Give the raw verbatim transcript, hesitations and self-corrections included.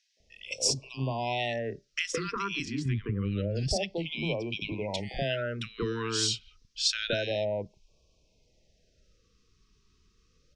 It's, it's not. It's not the easiest thing in the world. It's like you need to be there on time, doors, set up.